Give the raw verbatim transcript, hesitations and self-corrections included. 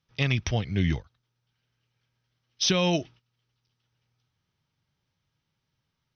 any point in New York. So